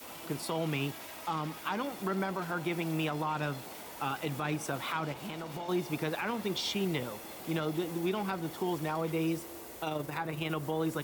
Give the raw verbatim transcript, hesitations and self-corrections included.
console me. Um, I don't remember her giving me a lot of uh, advice of how to handle bullies because I don't think she knew. You know, th we don't have the tools nowadays of how to handle bullies like